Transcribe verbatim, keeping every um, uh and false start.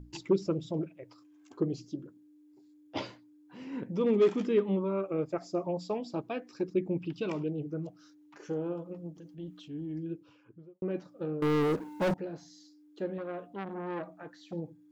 ce que ça me semble être comestible. Donc bah, écoutez, on va euh, faire ça ensemble, ça va pas être très très compliqué, alors bien évidemment, comme d'habitude, je vais mettre euh, en place caméra, action,